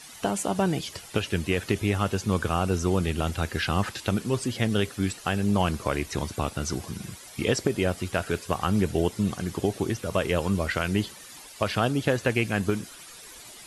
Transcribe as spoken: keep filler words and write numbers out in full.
das aber nicht. Das stimmt, die F D P hat es nur gerade so in den Landtag geschafft. Damit muss sich Hendrik Wüst einen neuen Koalitionspartner suchen. Die S P D hat sich dafür zwar angeboten, eine GroKo ist aber eher unwahrscheinlich. Wahrscheinlicher ist dagegen ein Bündnis